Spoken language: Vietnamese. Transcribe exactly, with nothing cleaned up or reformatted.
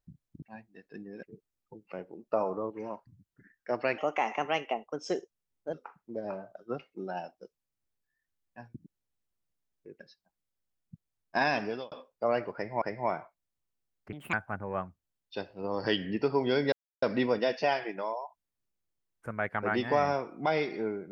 Frank, để tôi nhớ lại. Không phải Vũng Tàu đâu đúng không? Cam Ranh. Có cảng Cam Ranh, cảng quân sự. Rất là rất là rất... À, à nhớ rồi, Cam Ranh của Khánh Hòa. Khánh Hòa. Chính xác, Phan Thu Ông. Trời, rồi hình như tôi không nhớ nhầm, đi vào Nha Trang thì nó sân bay Cam Ranh đi qua bay ừ,